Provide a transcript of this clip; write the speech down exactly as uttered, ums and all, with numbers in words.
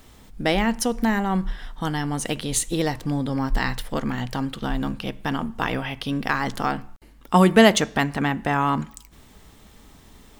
bejátszott nálam, hanem az egész életmódomat átformáltam tulajdonképpen a biohacking által. Ahogy belecsöppentem ebbe a